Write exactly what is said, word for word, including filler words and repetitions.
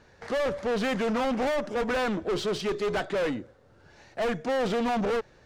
peuvent poser de nombreux problèmes aux sociétés d'accueil. Elles posent de nombreux